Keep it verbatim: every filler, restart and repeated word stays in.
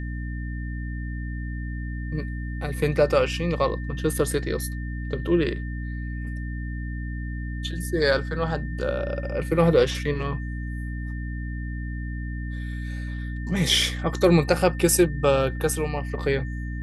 ألفين وتلاتة وعشرين غلط، مانشستر سيتي يا اسطى. انت بتقول ايه؟ تشيلسي ألفين وواحد، آه، ألفين وواحد وعشرين اه. ماشي. اكتر منتخب كسب آه، كأس الأمم الأفريقية.